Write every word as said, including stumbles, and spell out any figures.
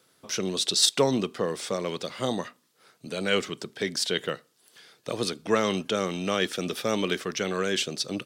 option was to stun the poor fellow with a hammer, and then out with the pig sticker. That was a ground-down knife in the family for generations, and